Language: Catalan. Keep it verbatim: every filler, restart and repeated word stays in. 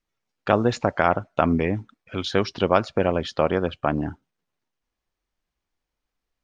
Cal destacar, també, els seus treballs per a la història d'Espanya.